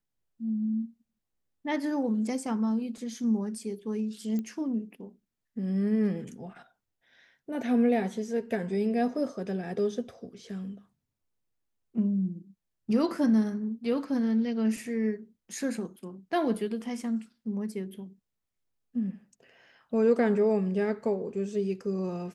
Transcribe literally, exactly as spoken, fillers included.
嗯，那就是我们家小猫一只是摩羯座，一只处女座。嗯，哇，那他们俩其实感觉应该会合得来，都是土象的。嗯，有可能，有可能那个是射手座，但我觉得它像摩羯座。嗯，我就感觉我们家狗就是一个